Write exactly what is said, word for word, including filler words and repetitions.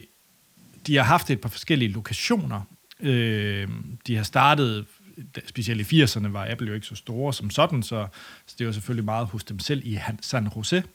de har haft et par forskellige lokationer. Øh, de har startet, specielt i firserne var Apple jo ikke så store som sådan, så, så det var selvfølgelig meget hos dem selv i San Jose,